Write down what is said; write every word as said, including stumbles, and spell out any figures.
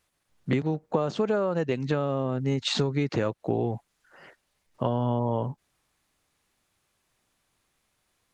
미국과 소련의 냉전이 지속이 되었고, 어,